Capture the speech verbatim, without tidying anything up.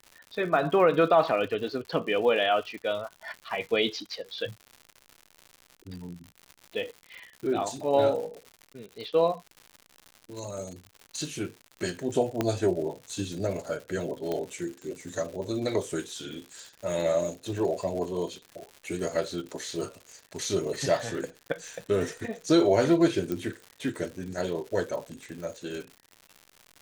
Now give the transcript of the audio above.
所以蛮多人就到小琉球，就是特别为了要去跟海龟一起潜水。嗯，对。然后，嗯，你说？呃，其实北部、中部那些我其实那个海边我都有去有去看过，但是那个水池，呃，就是我看过之后，我觉得还是不适合不适合下水。对，所以我还是会选择去去垦丁还有外岛地区那些